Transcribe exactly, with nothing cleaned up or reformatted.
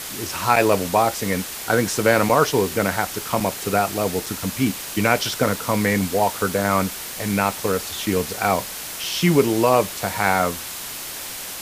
is high-level boxing, and I think Savannah Marshall is going to have to come up to that level to compete. You're not just going to come in, walk her down, and knock Claressa Shields out. She would love to have